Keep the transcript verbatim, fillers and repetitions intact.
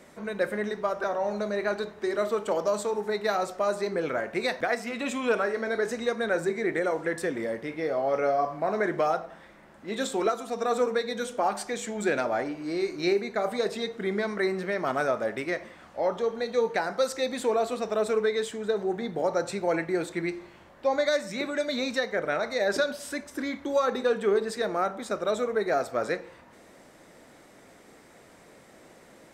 हमने डेफिनेटली बात है अराउंड मेरे ख्याल से तेरह सौ चौदह सौ रुपए के आसपास ये मिल रहा है। ठीक है गाइस, ये जो शूज है ना ये मैंने बेसिकली अपने नजदीकी रिटेल आउटलेट से लिया है। ठीक है, और आप मानो मेरी बात, ये जो सोलह सौ सत्रह सौ रुपए के जो स्पार्क्स के शूज़ है ना भाई, ये ये भी काफ़ी अच्छी एक प्रीमियम रेंज में माना जाता है। ठीक है, और जो अपने जो कैंपस के भी सोलह सौ सत्रह सौ रुपए के शूज़ है वो भी बहुत अच्छी क्वालिटी है उसकी भी। तो हमें गाइस ये वीडियो में यही चेक कर रहा है ना कि S M six three to article जो है जिसकी एम आर पी सत्रह सौ रुपये के आसपास है,